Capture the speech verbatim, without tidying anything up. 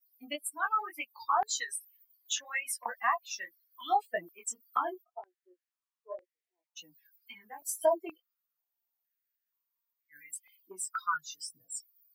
And it's not always a conscious choice or action. Often it's an unconscious choice or action. And that's something is consciousness.